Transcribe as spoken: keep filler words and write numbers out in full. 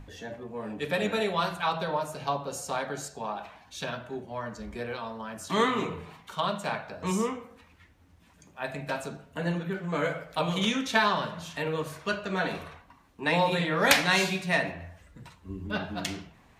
Shampoo horn. If anybody wants out there wants to help us cyber squat shampoo horns and get it online streaming, mm. contact us. Mm-hmm. I think that's a and then we can promote it. A we'll, huge challenge. And we'll split the money. ninety, well, ninety ten.